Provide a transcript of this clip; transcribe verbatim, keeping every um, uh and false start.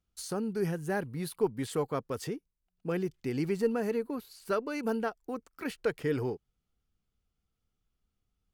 सन् दुई हजार बिसको विश्वकपपछि मैले टेलिभिजनमा हेरेको सबैभन्दा उत्कृष्ट खेल हो।